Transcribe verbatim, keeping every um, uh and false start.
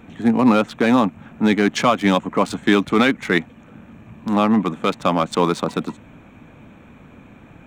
You think, what on earth's going on? And they go charging off across a field to an oak tree. And I remember the first time I saw this, I said to